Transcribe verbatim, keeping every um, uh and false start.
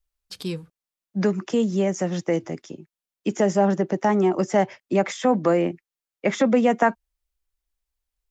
Думки є завжди такі. І це завжди питання, оце, якщо би, якщо би я так